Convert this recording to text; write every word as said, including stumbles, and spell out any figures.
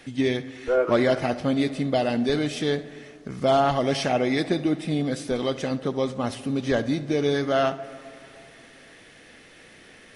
دیگه باید حتما یه تیم برنده بشه و حالا شرایط دو تیم، استقلال چند تا باز مصدوم جدید داره و